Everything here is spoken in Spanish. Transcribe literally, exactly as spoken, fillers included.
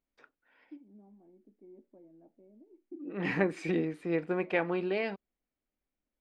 No, marica, que después en la P M. Sí, es cierto, me queda muy lejos.